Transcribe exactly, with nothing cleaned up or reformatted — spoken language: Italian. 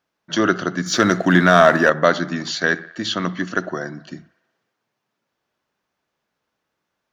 Maggiore tradizione culinaria a base di insetti sono più frequenti.